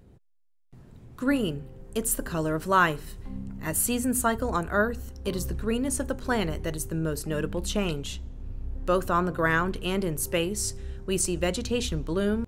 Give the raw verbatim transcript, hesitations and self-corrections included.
Green, it's the color of life. As season cycle on Earth, it is the greenness of the planet that is the most notable change. Both on the ground and in space, we see vegetation bloom,